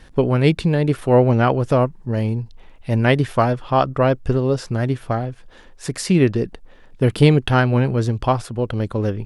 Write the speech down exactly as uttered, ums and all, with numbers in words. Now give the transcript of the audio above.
But when eighteen ninety-four went out without rain, and ninety-five, hot, dry, pitiless ninety-five, succeeded it, there came a time when it was impossible to make a living.